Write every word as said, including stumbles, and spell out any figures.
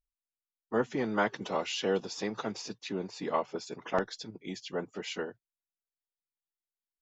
Murphy and Mackintosh share the same constituency office in Clarkston, East Renfrewshire.